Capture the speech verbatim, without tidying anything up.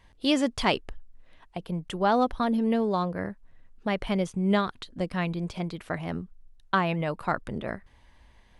He is a type. I can dwell upon him no longer. My pen is not the kind intended for him. I am no carpenter.